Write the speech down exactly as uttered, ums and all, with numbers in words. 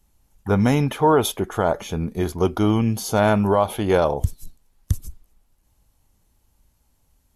The main tourist attraction is Lagoon San Rafael.